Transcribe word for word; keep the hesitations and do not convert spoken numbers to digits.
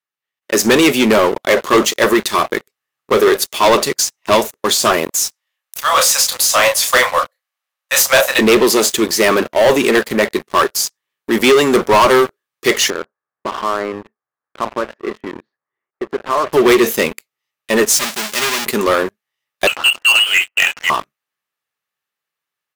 As many of you know, I approach every topic, whether it's politics, health, or science, through a system science framework. This method enables us to examine all the interconnected parts, revealing the broader picture behind complex issues. It's a powerful way to think, and it's something anyone can learn at